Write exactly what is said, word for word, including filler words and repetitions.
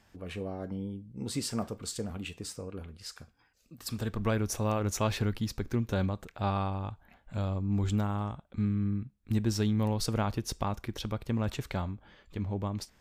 uvažování. Musí se na to prostě nahlížet i z tohohle hlediska. Teď jsme tady probrali docela, docela široký spektrum témat a uh, možná mm, mě by zajímalo se vrátit zpátky třeba k těm léčivkám, těm houbám.